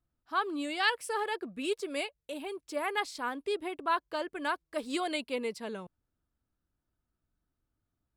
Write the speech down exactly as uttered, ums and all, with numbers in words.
हम न्यूयार्क सहरक बीचमे एहन चैन आ शान्ति भेटबाक कल्पना कहियो नहि कयने छलहुँ।